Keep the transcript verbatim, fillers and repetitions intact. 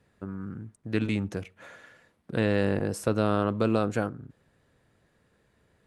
mm, dell'Inter. È stata una bella, cioè,